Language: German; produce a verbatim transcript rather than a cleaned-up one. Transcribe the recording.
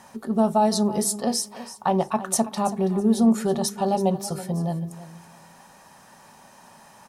Rücküberweisung ist es, eine akzeptable Lösung für das Parlament zu finden.